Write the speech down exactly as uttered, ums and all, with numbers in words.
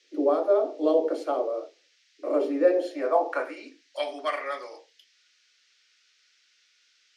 situada l'Alcassaba, residència del cadí o governador.